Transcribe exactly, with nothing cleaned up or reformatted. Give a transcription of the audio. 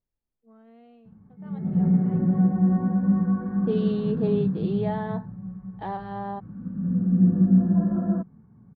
Uầy, làm sao mà chị làm được anh? thì thì chị ờ, ờ,